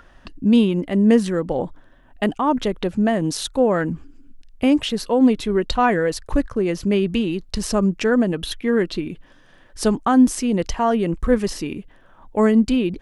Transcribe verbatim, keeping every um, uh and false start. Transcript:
mean and miserable, an object of men's scorn, anxious only to retire as quickly as may be to some German obscurity, some unseen Italian privacy, or indeed